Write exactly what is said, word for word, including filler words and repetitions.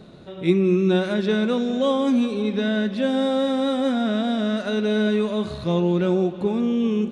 إن أجل الله إذا جاء لا يؤخر لو كنت